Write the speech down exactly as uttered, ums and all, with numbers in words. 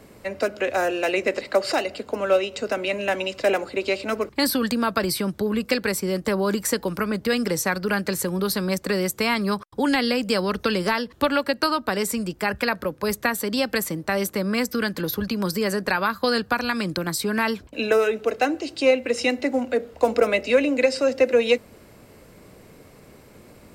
A la ley de tres causales, que es como lo ha dicho también la ministra de la Mujer y Equidad de Género. En su última aparición pública, el presidente Boric se comprometió a ingresar durante el segundo semestre de este año una ley de aborto legal, por lo que todo parece indicar que la propuesta sería presentada este mes durante los últimos días de trabajo del Parlamento Nacional. Lo importante es que el presidente comprometió el ingreso de este proyecto